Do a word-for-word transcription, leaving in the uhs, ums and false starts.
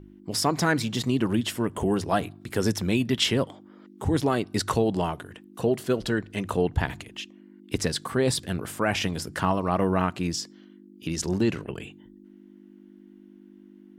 Well, sometimes you just need to reach for a Coors Light because it's made to chill. Coors Light is cold lagered, cold filtered, and cold packaged. It's as crisp and refreshing as the Colorado Rockies. It is literally